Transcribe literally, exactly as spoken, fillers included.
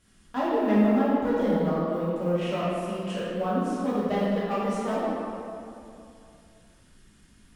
I remember my brother in law going for a short sea trip once for the benefit of his health.